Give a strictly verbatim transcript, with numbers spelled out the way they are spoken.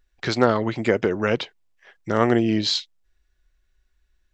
because now we can get a bit of red. Now I'm going to use